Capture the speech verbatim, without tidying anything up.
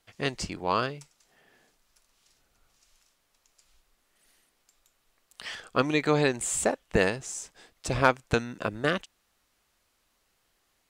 and ty. I'm going to go ahead and set this to have them a match